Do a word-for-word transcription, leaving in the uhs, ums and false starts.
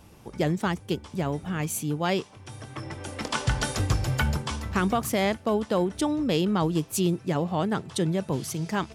引發極右派示威。彭博社報道，中美貿易戰有可能進一步升級。